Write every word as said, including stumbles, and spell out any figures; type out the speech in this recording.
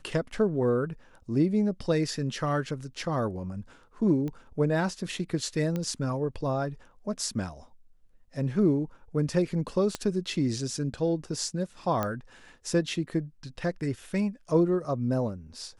kept her word, leaving the place in charge of the charwoman, who, when asked if she could stand the smell, replied, "What smell?" and who, when taken close to the cheeses and told to sniff hard, said she could detect a faint odor of melons.